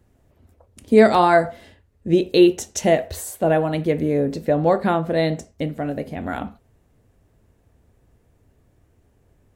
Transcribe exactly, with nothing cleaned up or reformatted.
Here are the eight tips that I want to give you to feel more confident in front of the camera.